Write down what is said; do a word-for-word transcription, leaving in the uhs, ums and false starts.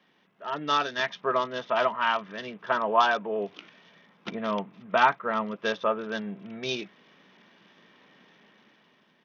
I'm not an expert on this. I don't have any kind of liable, you know, background with this other than me